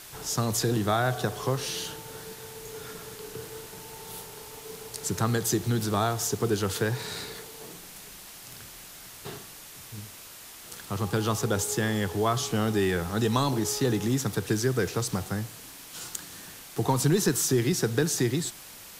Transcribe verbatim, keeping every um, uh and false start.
Sentir l'hiver qui approche. C'est temps de mettre ses pneus d'hiver si ce n'est pas déjà fait. Alors, je m'appelle Jean-Sébastien Roy, je suis un des, euh, un des membres ici à l'Église. Ça me fait plaisir d'être là ce matin. Pour continuer cette série, cette belle série